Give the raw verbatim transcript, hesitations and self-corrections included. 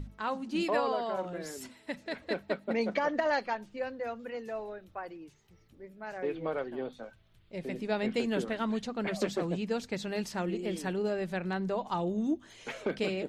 Aullidos. Hola, Carmen. Me encanta la canción de Hombre Lobo en París. Es maravillosa. Es maravillosa. Efectivamente, sí, y nos pega mucho con nuestros aullidos, que son el, sal- sí. el saludo de Fernando Aú, que